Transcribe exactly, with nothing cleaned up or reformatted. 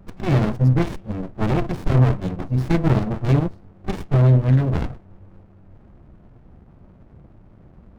crianças vestindo por outros salva-vidas e segurando reis estão em meu lugar.